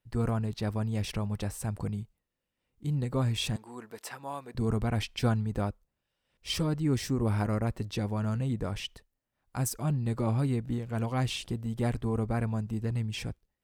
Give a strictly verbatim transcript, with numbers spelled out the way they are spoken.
دوران جوانیش را مجسم کنی. این نگاه شنگول به تمام دور و برش جان میداد. شادی و شور و حرارت جوانانه‌ای داشت. از آن نگاه‌های بی‌غل و غش که دیگر دور و برمان دیده نمی‌شد.